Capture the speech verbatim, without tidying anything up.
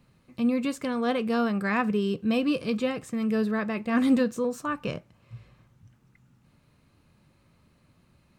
and you're just going to let it go in gravity, maybe it ejects and then goes right back down into its little socket.